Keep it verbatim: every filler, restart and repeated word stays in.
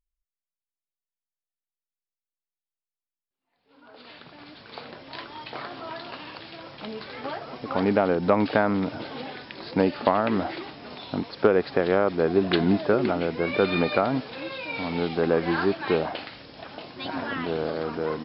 Donc on est dans le Dongtan Snake Farm, un petit peu à l'extérieur de la ville de Mita, dans le delta du Mekong. On a de la visite de, de